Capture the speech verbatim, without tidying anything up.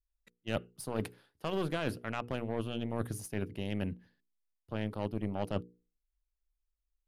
Yep. So like, a ton of those guys are not playing Warzone anymore because of the state of the game, and playing Call of Duty multi